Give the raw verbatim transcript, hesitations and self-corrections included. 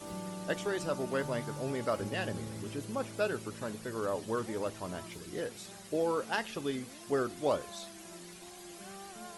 X-rays have a wavelength of only about a nanometer, which is much better for trying to figure out where the electron actually is. Or actually, where it was.